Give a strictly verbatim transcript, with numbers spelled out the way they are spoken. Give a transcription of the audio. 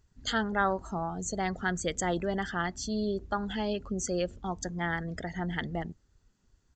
ทางเราขอแสดงความเสียใจด้วยนะคะที่ต้องให้คุณเซฟออกจากงานกระทันหันแบบ